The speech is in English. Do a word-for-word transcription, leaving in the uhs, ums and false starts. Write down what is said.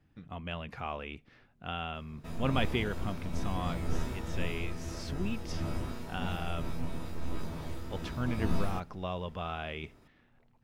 oh, Melancholy. Um, one of my favorite Pumpkin songs. It's a sweet um, alternative rock lullaby